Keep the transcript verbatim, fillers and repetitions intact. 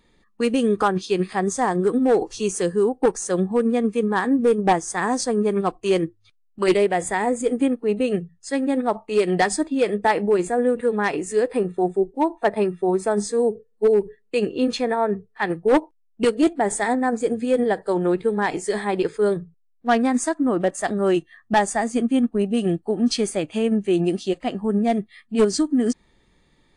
Quý Bình còn khiến khán giả ngưỡng mộ khi sở hữu cuộc sống hôn nhân viên mãn bên bà xã doanh nhân Ngọc Tiền. Mới đây, bà xã diễn viên Quý Bình, doanh nhân Ngọc Tiền đã xuất hiện tại buổi giao lưu thương mại giữa thành phố Phú Quốc và thành phố Jeonju, tỉnh Incheon, Hàn Quốc. Được biết, bà xã nam diễn viên là cầu nối thương mại giữa hai địa phương. Ngoài nhan sắc nổi bật rạng ngời, bà xã diễn viên Quý Bình cũng chia sẻ thêm về những khía cạnh hôn nhân, điều giúp nữ